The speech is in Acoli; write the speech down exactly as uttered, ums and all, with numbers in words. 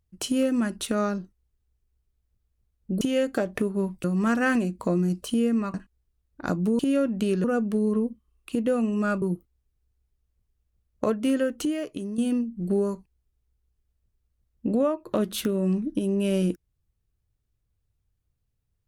tye macol tye ka tuko ma rangi kome tye ma abu ki odilo aburu ki dong mabu odilo tye inyim gwok gwok ocung ingeye